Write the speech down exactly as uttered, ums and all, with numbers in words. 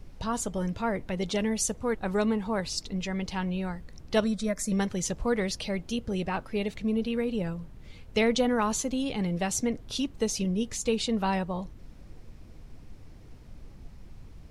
Possible in part by the generous support of Roman Horst in Germantown, New York. W G X C Monthly supporters care deeply about Creative Community Radio. Their generosity and investment keep this unique station viable.